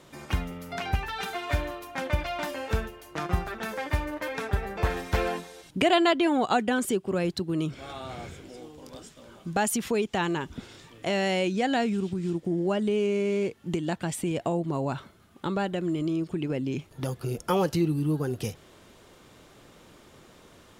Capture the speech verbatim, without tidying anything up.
Garanadenw aw danse kura ye tuguni basi foyi tana eh yala yurugu yurugu wale de la kase aw mawa an ba daminɛ ni Kulibali donc an wa ti yurugu yurugu kɔni kɛ